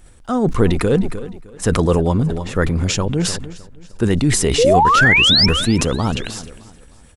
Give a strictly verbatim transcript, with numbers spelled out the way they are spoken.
"Oh, pretty good," said the little woman, shrugging her shoulders. Though they do say she overcharges and underfeeds her lodgers.